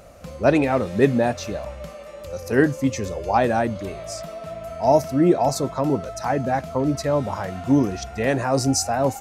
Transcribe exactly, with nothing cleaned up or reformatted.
letting out a mid-match yell. The third features a wide-eyed gaze. All three also come with a tied-back ponytail behind ghoulish Danhausen-style